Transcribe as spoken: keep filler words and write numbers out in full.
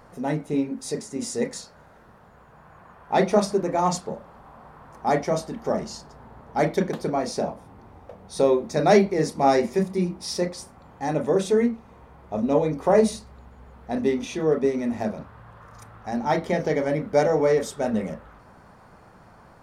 to nineteen sixty-six, I trusted the gospel. I trusted Christ. I took it to myself. So tonight is my fifty-sixth anniversary of knowing Christ and being sure of being in heaven. And I can't think of any better way of spending it.